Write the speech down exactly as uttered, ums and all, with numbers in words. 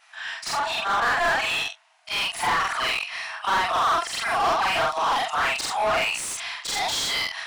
Talking about money. Exactly. My mom threw away a lot of my toys. 真是